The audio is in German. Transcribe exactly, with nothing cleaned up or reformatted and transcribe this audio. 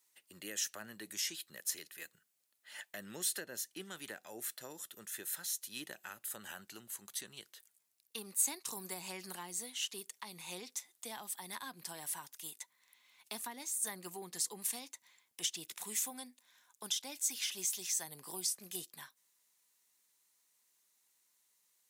in der spannende Geschichten erzählt werden. Ein Muster, das immer wieder auftaucht und für fast jede Art von Handlung funktioniert. Im Zentrum der Heldenreise steht ein Held, der auf eine Abenteuerfahrt geht. Er verlässt sein gewohntes Umfeld, besteht Prüfungen und stellt sich schließlich seinem größten Gegner.